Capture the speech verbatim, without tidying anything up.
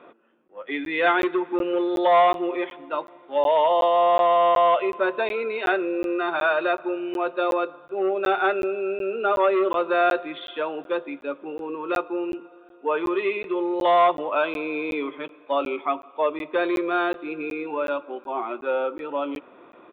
وإذ يعدكم الله إحدى الطائفتين أنها لكم وتودون أن غير ذات الشوكة تكون لكم ويريد الله أن يحق الحق بكلماته ويقطع دابر